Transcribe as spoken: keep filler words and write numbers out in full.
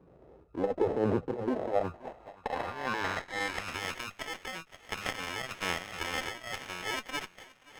uma questão de produção.